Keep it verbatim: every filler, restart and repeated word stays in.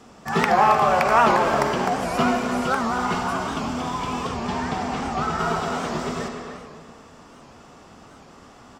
Bravo, bravo.